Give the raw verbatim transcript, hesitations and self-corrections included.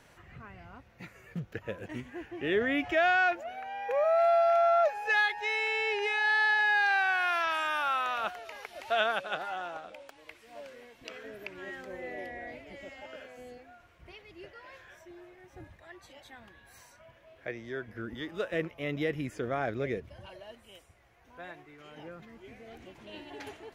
High up. Ben. Here he comes! Woo! Zachy! Yeah! David, you going? See, there's a bunch of jumps. How do your group? And and yet he survived. Look at. I like it. Ben, do you want to go?